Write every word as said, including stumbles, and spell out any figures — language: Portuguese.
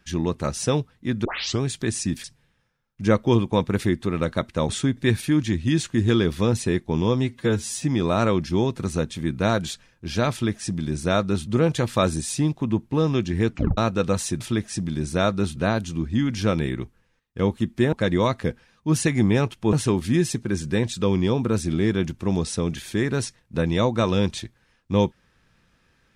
de lotação e dotação específicas. De acordo com a Prefeitura da capital, possui perfil de risco e relevância econômica similar ao de outras atividades já flexibilizadas durante a fase cinco do Plano de Retomada das Cidades Flexibilizadas da cidade do Rio de Janeiro. É o que pensa Carioca, o segmento por o vice-presidente da União Brasileira de Promoção de Feiras, Daniel Galante. Na